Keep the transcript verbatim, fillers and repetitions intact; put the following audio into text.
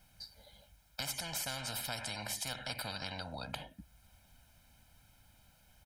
Distant sounds of fighting still echoed in the wood.